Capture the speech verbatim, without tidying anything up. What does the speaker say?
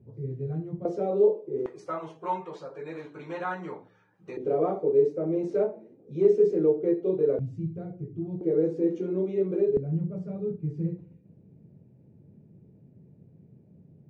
eh, del año pasado. Eh, estamos prontos a tener el primer año de trabajo de esta mesa y ese es el objeto de la visita que tuvo que haberse hecho en noviembre del año pasado y que se